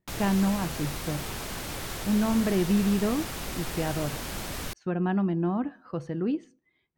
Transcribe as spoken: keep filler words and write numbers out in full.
Jano a su historia. Un hombre vívido y fiador. Su hermano menor, José Luis,